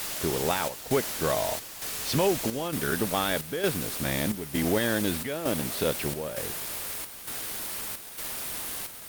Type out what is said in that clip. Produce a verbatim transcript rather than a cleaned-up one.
to allow a quick draw. Smoke wondered why a businessman would be wearing his gun in such a way.